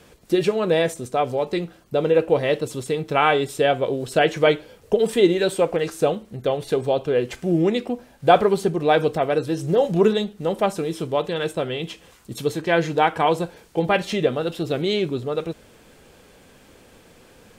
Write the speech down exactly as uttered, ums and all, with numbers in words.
Sejam honestos, tá? Votem da maneira correta. Se você entrar, esse é, o site vai conferir a sua conexão, então o seu voto é tipo único, dá pra você burlar e votar várias vezes, não burlem, não façam isso, votem honestamente, e se você quer ajudar a causa, compartilha, manda pros seus amigos, manda pra...